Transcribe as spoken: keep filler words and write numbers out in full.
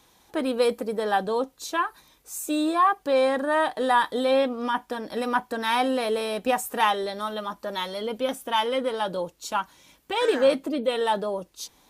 per i vetri della doccia sia per la, le, matton le mattonelle, le piastrelle, non le mattonelle, le piastrelle della doccia. Per ah. i vetri della doccia